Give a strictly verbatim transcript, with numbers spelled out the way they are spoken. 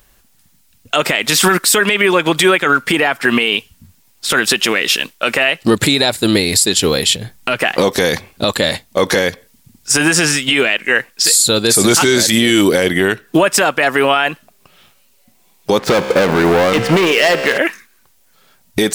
Okay, just re- sort of maybe like we'll do like a repeat after me sort of situation, okay? Repeat after me situation. Okay. Okay. Okay. Okay. So this is you, Edgar. So, so this, so this is, is you, Edgar. What's up, everyone? What's up, everyone? It's me, Edgar.